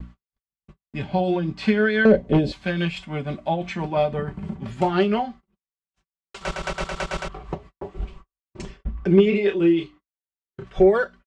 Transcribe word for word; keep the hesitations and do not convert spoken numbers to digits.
The whole interior is finished with an ultra leather vinyl. Immediately to port,